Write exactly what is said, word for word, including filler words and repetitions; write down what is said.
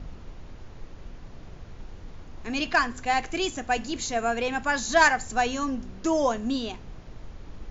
Американская актриса, погибшая во время пожара в своем доме.